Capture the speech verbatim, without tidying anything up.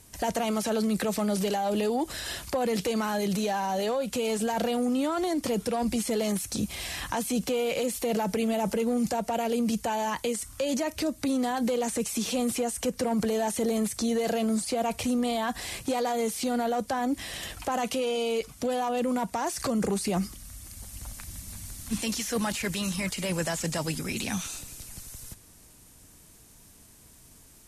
La traemos a los micrófonos de la W por el tema del día de hoy, que es la reunión entre Trump y Zelensky. Así que, Esther, la primera pregunta para la invitada es, ¿ella qué opina de las exigencias que Trump le da a Zelensky de renunciar a Crimea y a la adhesión a la OTAN para que pueda haber una paz con Rusia? Thank you so much for being here today with us at W Radio.